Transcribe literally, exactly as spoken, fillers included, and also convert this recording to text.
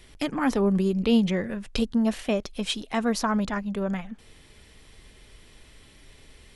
Aunt Martha would be in danger of taking a fit if she ever saw me talking to a man.